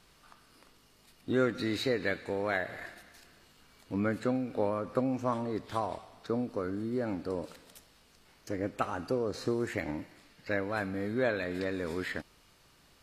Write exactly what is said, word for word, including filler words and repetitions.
尤其现在国外，我们中国东方一套，中国印度这个大多修行在外面越来越流行。